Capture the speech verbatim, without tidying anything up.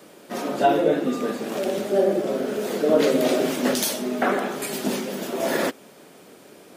चालू